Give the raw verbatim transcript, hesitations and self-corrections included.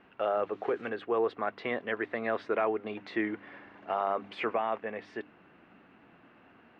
of equipment as well as my tent and everything else that I would need to um, survive in a situation